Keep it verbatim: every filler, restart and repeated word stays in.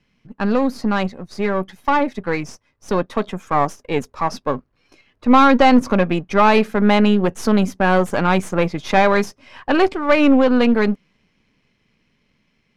and lows tonight of zero to five degrees, so a touch of frost is possible. Tomorrow then it's going to be dry for many with sunny spells and isolated showers. A little rain will linger in